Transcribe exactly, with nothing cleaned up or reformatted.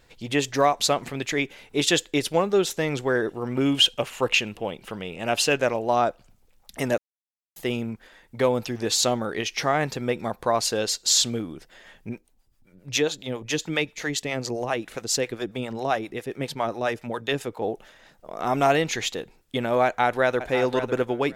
You just drop something from the tree. It's just, it's one of those things where it removes a friction point for me. And I've said that a lot in that theme going through this summer, is trying to make my process smooth. Just, you know, just to make tree stands light for the sake of it being light. If it makes my life more difficult, I'm not interested. You know, I, I'd rather pay I'd a little rather, bit of a weight